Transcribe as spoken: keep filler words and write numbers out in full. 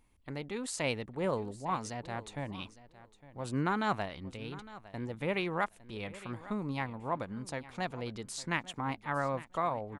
And they do say that Will was at our tourney. Was none other, indeed, than the very Roughbeard from whom young Robin so cleverly did snatch my arrow of gold.